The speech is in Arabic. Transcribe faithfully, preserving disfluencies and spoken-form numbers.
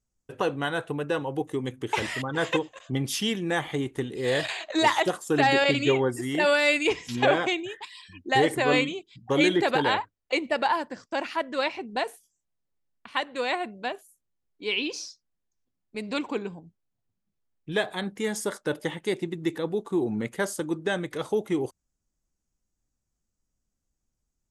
طيب معناته ما دام ابوك وامك بخلفوا معناته بنشيل ناحيه الايه لا الشخص اللي بدك تتجوزيه. ثواني ثواني لا ثواني انت بقى انت بقى هتختار حد واحد بس حد واحد بس يعيش من دول كلهم. لا انت هسه اخترتي حكيتي بدك ابوك وامك، هسه قدامك اخوك واختك.